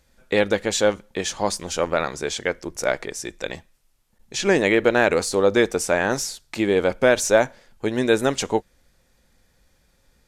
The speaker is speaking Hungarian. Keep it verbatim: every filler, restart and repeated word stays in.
érdekesebb és hasznosabb elemzéseket tudsz elkészíteni. És lényegében erről szól a data science, kivéve persze, hogy mindez nem csak